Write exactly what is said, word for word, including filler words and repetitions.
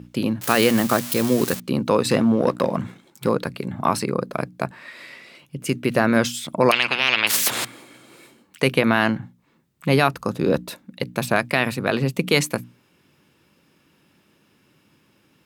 korjattiin tai ennen kaikkea muutettiin toiseen muotoon joitakin asioita. Että, että sitten pitää myös olla niin kuin valmis tekemään ne jatkotyöt, että sä kärsivällisesti kestät